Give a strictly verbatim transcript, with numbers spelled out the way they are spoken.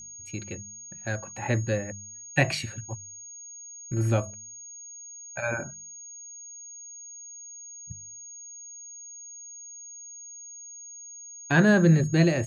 كتير كده. آه، كنت أحب آه، أكشف الموضوع. بالظبط. آه، أنا بالنسبة لي